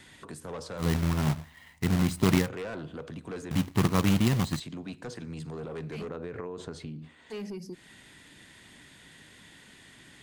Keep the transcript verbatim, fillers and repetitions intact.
que está basada en una, en una historia real. La película es de Víctor Gaviria, no sé si lo ubicas, el mismo de La Vendedora de Rosas y... Sí, sí, sí.